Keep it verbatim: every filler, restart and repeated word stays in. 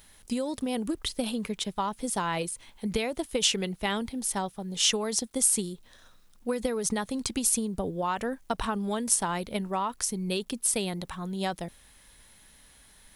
The old man whipped the handkerchief off his eyes, and there the fisherman found himself on the shores of the sea, where there was nothing to be seen but water upon one side and rocks and naked sand upon the other.